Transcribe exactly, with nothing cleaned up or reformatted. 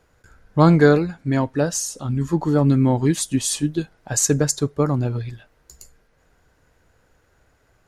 Wrangel met en place un nouveau gouvernement russe du Sud à Sébastopol en avril.